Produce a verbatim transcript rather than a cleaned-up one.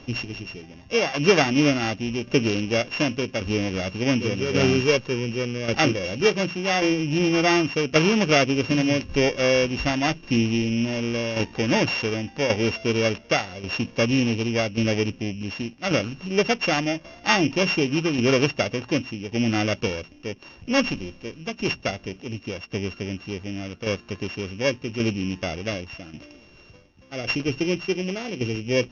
Is, is, is, eh, Giovanni Donati, detto che sempre il Partito Democratico, buongiorno. Buongiorno a tutti. Allora, due consiglieri di minoranza del Partito Democratico sono molto, eh, diciamo, attivi nel conoscere un po' queste realtà, i cittadini che riguardano i lavori pubblici. Allora, lo facciamo anche a seguito di quello che è stato il Consiglio Comunale aperto. Innanzitutto, da chi è stato richiesto questo Consiglio Comunale aperto che si è svolto giovedì, mi pare, dai Alessandro? Allora, sì, questo Consiglio Comunale che si è svolto